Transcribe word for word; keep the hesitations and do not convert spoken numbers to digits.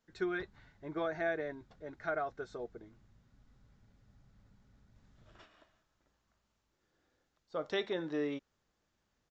to it and go ahead and, and cut out this opening. So I've taken the